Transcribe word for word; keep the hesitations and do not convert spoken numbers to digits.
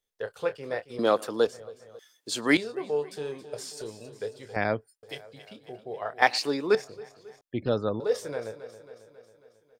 They're clicking that email to listen. It's reasonable to assume that you have fifty people who are actually listening, because a listening